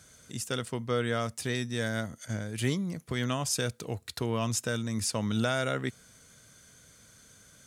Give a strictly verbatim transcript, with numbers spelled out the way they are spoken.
Istället för att börja tredje eh, ring på gymnasiet och tog anställning som lärare.